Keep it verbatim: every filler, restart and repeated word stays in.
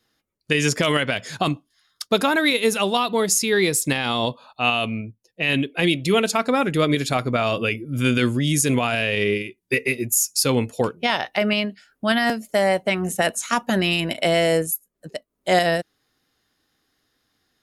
They just come right back. Um, but gonorrhea is a lot more serious now. Um, and I mean, do you want to talk about, or do you want me to talk about like the, the reason why it's so important? Yeah. I mean, one of the things that's happening is uh,